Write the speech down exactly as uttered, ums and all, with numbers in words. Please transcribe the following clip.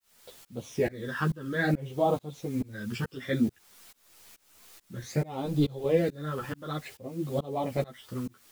بس يعني الى حد ما انا مش بعرف ارسم بشكل حلو، بس انا عندي هوايه ان انا بحب العب شطرنج وانا بعرف العب شطرنج.